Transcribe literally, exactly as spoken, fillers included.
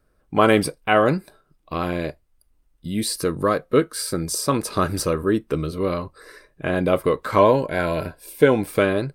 My name's Aaron. I used to write books and sometimes I read them as well. And I've got Carl, our film fan,